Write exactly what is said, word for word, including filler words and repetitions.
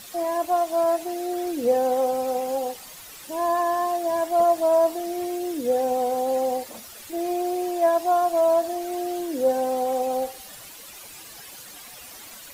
Ya Bogolillo, ya Bogolillo, ya Bogolillo.